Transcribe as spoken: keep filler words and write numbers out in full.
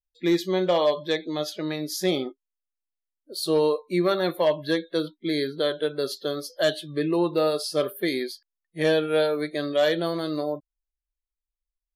placement of object must remain same. So even if object is placed at a distance h below the surface, here uh, we can write down a note